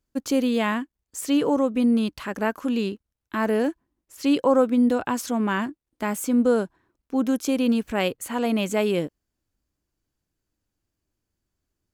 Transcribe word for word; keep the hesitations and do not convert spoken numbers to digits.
पुछेरीआ श्री अरबिन्दनि थाग्रा खुलि आरो श्री अरबिन्द आश्रमआ दासिमबो पुडुचेरीनिफ्राय सालायनाय जायो।